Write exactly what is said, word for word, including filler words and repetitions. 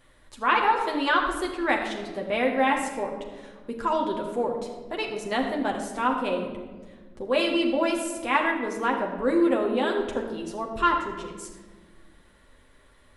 It's right off in the opposite direction to the Beargrass Fort. We called it a fort, but it was nothing but a stockade. The way we boys scattered was like a brood o' young turkeys or partridges.